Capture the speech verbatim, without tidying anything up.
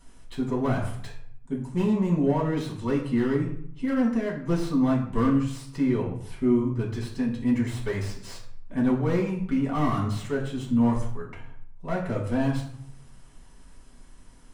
To the left, the gleaming waters of Lake Erie here and there glisten like burnished steel through the distant interspaces, and away beyond stretches northward, like a vast